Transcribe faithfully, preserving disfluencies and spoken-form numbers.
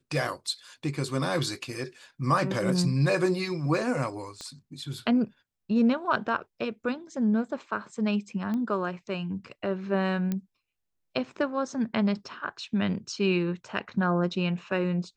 doubt, because when I was a kid, my parents mm. never knew where I was, which was. And you know what? That it brings another fascinating angle, I think, of um, if there wasn't an attachment to technology and phones